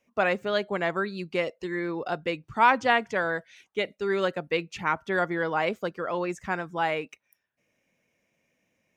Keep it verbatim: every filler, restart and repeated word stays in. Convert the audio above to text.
But I feel like whenever you get through a big project or get through like a big chapter of your life, like you're always kind of like,